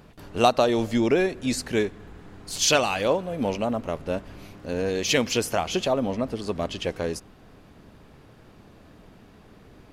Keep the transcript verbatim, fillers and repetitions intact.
Latają wióry, iskry strzelają, no i można naprawdę się przestraszyć, ale można też zobaczyć, jaka jest